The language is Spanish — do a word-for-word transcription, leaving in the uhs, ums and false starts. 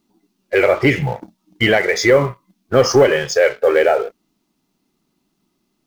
El racismo y la agresión no suelen ser tolerados.